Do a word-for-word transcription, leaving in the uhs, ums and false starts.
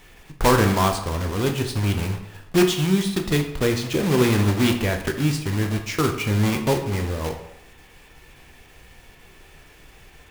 part in Moscow in a religious meeting which used to take place generally in the week after Easter near the church in the Otny Row.